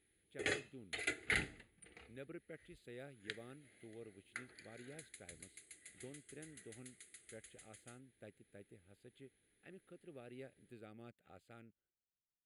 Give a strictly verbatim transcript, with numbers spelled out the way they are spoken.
چکردُن نیبرٕ پٮ۪ٹھ چھِ سیاح یِوان تور وٕچھنہِ واریاہس ٹایمس دۄن ترٛٮ۪ن دۄہن پٮ۪ٹھ چھِ آسان تتہِ تتہِ ہسا چھِ امہِ خٲطرٕ واریاہ انتظامات آسان